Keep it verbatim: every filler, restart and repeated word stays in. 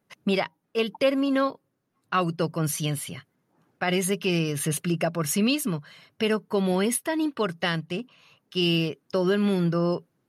Mira, el término autoconciencia parece que se explica por sí mismo, pero como es tan importante que todo el mundo